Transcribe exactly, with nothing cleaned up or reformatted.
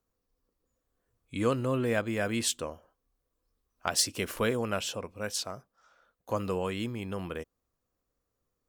Yo no le había visto, así que fue una sorpresa cuando oí mi nombre.